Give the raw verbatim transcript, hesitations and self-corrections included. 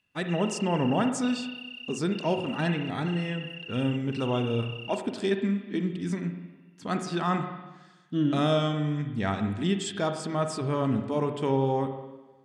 Seit neunzehnhundertneunundneunzig sind auch in einigen Anime äh, mittlerweile aufgetreten in diesen zwanzig Jahren. Mhm. Ähm, ja, in Bleach gab es die mal zu hören, in Boruto,